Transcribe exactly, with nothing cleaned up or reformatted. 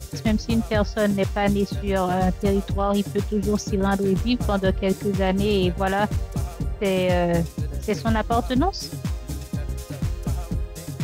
Même si une personne n'est pas née sur un territoire, il peut toujours s'y rendre et vivre pendant quelques années. Et voilà, c'est, euh, c'est son appartenance.